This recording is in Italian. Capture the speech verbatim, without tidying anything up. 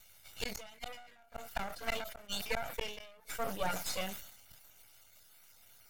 Il genere è rappresentato nella famiglia delle euforbiacee.